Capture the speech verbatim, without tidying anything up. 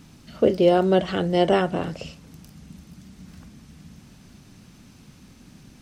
Chwilio am yr hanner arall.